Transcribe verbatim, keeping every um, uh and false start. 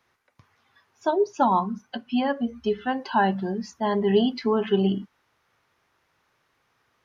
Some songs appear with different titles than the retooled release.